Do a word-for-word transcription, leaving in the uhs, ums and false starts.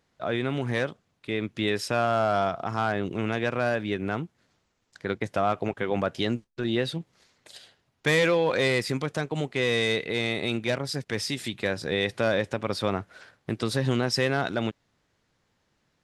hay una mujer que empieza, ajá, en en una guerra de Vietnam, creo que estaba como que combatiendo y eso. Pero eh, siempre están como que eh, en guerras específicas eh, esta, esta persona. Entonces, en una escena, la